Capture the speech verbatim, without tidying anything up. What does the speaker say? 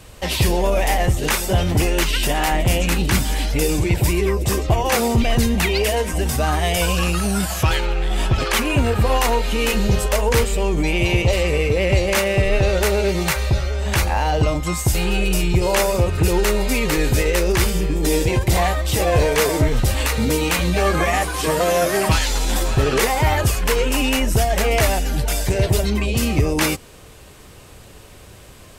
Sure as the sun will shine, he'll reveal to all men he is divine. The King of all kings, oh so real. I long to see your glory revealed. Will you capture me in your rapture? The last days are here, cover me with